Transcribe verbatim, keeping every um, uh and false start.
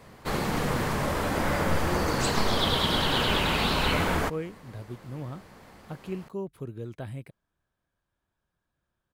ᱚᱠᱚᱭ ᱫᱷᱟᱹᱵᱤᱡ ᱱᱚᱣᱟ ᱟᱹᱠᱤᱞ ᱠᱚ ᱯᱷᱩᱨᱜᱟᱹᱞ ᱛᱟᱦᱮᱸ ᱠᱟᱱᱟ᱾